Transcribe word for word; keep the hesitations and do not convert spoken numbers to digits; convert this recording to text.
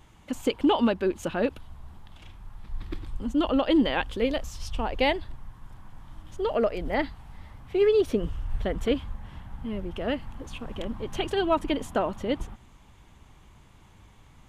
A sick knot on my boots, I hope. There's not a lot in there actually. Let's just try it again. There's not a lot in there. Have you been eating plenty? There we go. Let's try it again. It takes a little while to get it started.